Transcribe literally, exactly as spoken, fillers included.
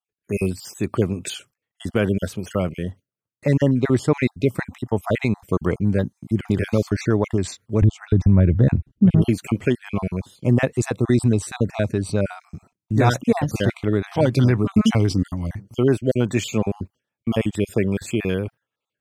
is the equivalent. He's made investment strategy. And then there were so many different people fighting for Britain that you don't even know for sure what his what his religion might have been. Mm-hmm. He's completely anonymous. And that is that the reason the cenotaph is uh, not yes. a particular religion. Quite deliberately chosen that way. There is one additional major thing this year.